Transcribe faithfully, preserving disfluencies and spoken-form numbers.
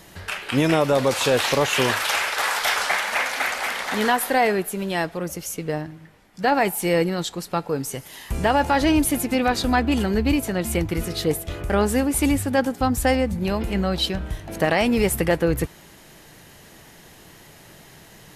Не надо обобщать, прошу. Не настраивайте меня против себя. Давайте немножко успокоимся. Давай поженимся теперь в вашем мобильном. Наберите ноль семь тридцать шесть. Роза и Василиса дадут вам совет днем и ночью. Вторая невеста готовится